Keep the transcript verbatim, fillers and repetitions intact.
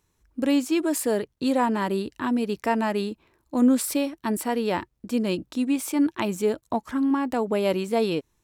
ब्रैजि बोसोर ईरानारि आमेरिकानारि अनुशेह आन्सारीआ दिनै गिबिसिन आइजो अख्रांमा दावबायारि जायो।